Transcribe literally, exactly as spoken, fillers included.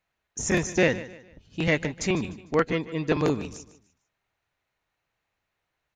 Since then, he has continued working in the movies.